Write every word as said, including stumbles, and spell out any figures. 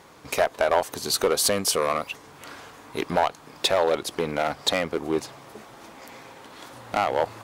cap that off because it's got a sensor on it. It might tell that it's been uh, tampered with. Ah well,